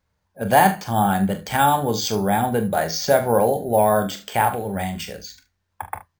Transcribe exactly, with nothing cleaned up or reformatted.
At that time, the town was surrounded by several large cattle ranches.